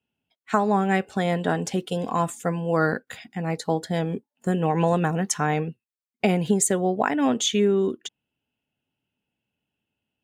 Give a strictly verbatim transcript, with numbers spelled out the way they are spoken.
how long I planned on taking off from work. And I told him the normal amount of time. And he said, well, why don't you